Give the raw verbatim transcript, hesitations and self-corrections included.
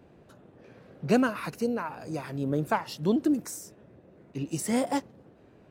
جمع حاجتين يعني ما ينفعش، دونت ميكس. الإساءة